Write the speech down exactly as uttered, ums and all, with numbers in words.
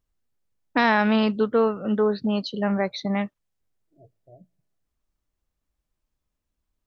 হ্যাঁ, আমি দুটো ডোজ নিয়েছিলাম ভ্যাকসিনের। আচ্ছা।